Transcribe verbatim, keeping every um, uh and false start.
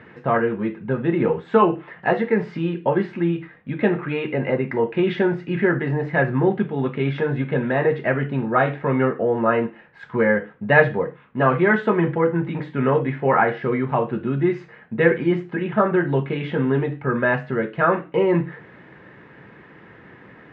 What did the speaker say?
started with the video. So as you can see, obviously you can create and edit locations. If your business has multiple locations, you can manage everything right from your online Square dashboard. Now here are some important things to know before I show you how to do this. There is three hundred location limit per master account, and